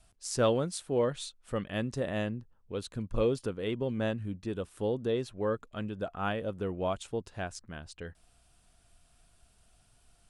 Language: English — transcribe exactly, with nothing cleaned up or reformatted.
Selwyn's force, from end to end, was composed of able men who did a full day's work under the eye of their watchful taskmaster.